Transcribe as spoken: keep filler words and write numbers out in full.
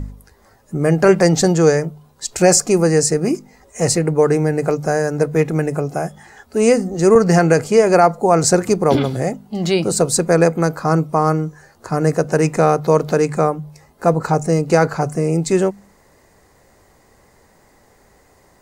Mental tension जो है, stress की वजह से भी एसिड बॉडी में निकलता है, अंदर पेट में निकलता है। तो ये जरूर ध्यान रखिए, अगर आपको अल्सर की प्रॉब्लम है तो सबसे पहले अपना खान पान, खाने का तरीका, तौर तरीका, कब खाते हैं, क्या खाते हैं, इन चीज़ों